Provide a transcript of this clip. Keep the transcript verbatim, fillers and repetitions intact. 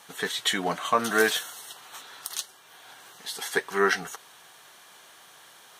The fifty-two one hundred is the thick version.